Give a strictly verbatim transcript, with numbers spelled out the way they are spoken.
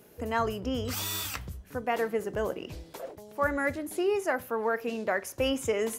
with an L E D for better visibility. For emergencies or for working in dark spaces,